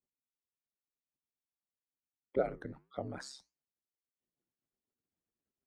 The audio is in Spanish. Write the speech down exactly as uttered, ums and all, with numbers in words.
Claro que no, jamás.